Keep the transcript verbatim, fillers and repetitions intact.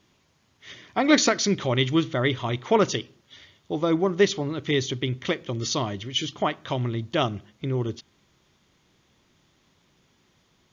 Anglo-Saxon coinage was very high quality, although one of this one appears to have been clipped on the sides, which was quite commonly done in order to